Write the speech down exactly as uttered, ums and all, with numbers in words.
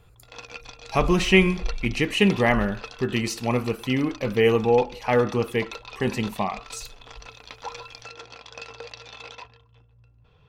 Publishing Egyptian Grammar produced one of the few available hieroglyphic printing fonts.